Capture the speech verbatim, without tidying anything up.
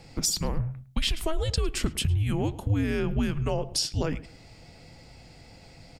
Snow. We should finally do a trip to New York where we're not, like,